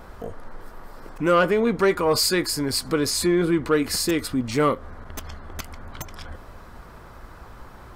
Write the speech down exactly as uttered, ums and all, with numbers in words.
No, I think we break all six, and it's, but as soon as we break six, we jump.